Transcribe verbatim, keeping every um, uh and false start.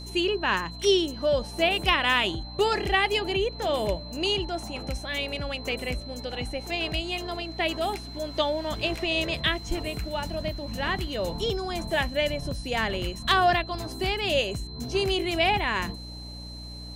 Silva y José Garay por Radio Grito mil doscientos A M, noventa y tres punto tres F M y el noventa y dos punto uno F M H D cuatro de tu radio y nuestras redes sociales. Ahora con ustedes, Jimmy Rivera.